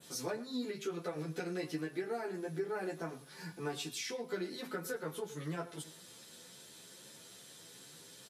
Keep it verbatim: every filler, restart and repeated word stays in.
Звонили, что-то там в интернете набирали, набирали, там, значит, щелкали, и в конце концов меня отпустили.